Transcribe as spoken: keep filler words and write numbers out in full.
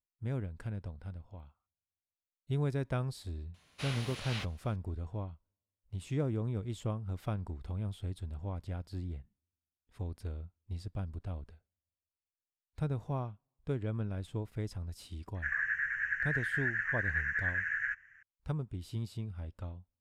没有人看得懂他的话。因为在当时要能够看懂梵谷的画，你需要拥有一双和梵谷同样水准的画家之眼，否则你是办不到的。他的画对人们来说非常的奇怪，他的树画得很高，它们比星星还高，